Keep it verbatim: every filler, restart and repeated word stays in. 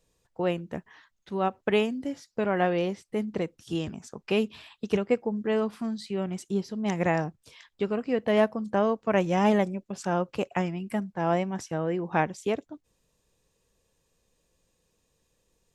cuenta. Tú aprendes, pero a la vez te entretienes, ¿ok? Y creo que cumple dos funciones y eso me agrada. Yo creo que yo te había contado por allá el año pasado que a mí me encantaba demasiado dibujar, ¿cierto?